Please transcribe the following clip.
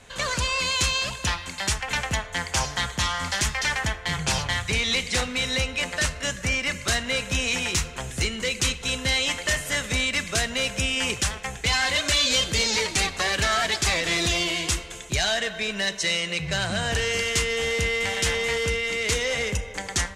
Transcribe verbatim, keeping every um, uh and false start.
दिल जो मिलेंगे तकदीर बनेगी, जिंदगी की नई तस्वीर बनेगी। प्यार में ये दिल बेकरार कर ले, यार बिना चैन कहाँ रे।